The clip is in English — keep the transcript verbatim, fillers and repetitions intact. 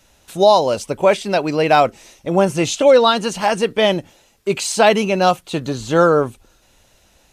flawless. The question that we laid out in Wednesday's Storylines is, has it been exciting enough to deserve